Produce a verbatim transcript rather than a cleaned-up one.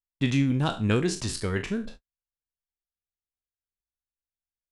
Did you not notice discouragement?